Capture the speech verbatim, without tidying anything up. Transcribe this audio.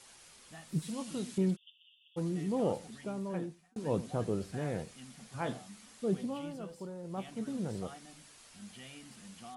一目均の下のみっつのチャートですね。はい。一番上がこれ、マックディになります。